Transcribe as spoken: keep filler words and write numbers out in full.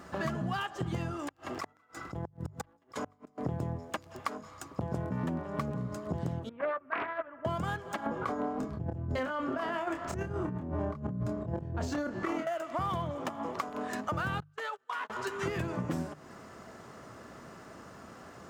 been watching you. You're a married woman, and I'm married too. I should be at home. I'm out there watching you.